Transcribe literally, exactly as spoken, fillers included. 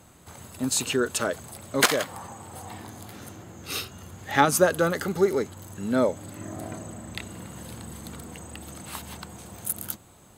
and secure it tight. Okay. Has that done it completely? No.